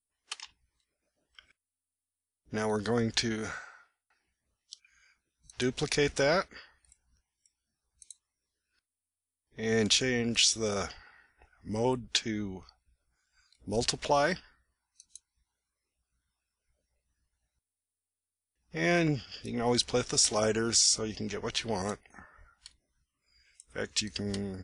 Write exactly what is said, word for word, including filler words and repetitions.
Now we're going to duplicate that and change the mode to multiply and you can always play with the sliders so you can get what you want. In fact, you can